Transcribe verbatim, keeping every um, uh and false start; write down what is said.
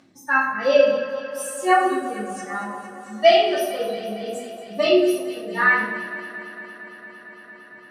Mustafa, eu, seu diferencial, vem da sua independência, vem da sua autoridade,